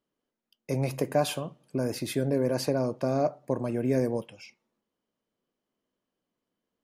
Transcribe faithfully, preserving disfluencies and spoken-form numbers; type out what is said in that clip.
En este caso, la decisión deberá ser adoptada por mayoría de votos.